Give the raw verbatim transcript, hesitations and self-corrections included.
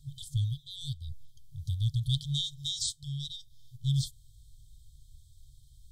de forma errada, entendeu? Tanto é que na, na história eles